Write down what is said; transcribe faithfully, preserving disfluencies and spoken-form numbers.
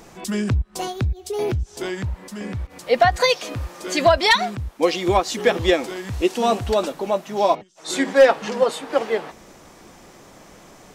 Et Patrick, tu vois bien? Moi j'y vois super bien. Et toi Antoine, comment tu vois? Super, je vois super bien.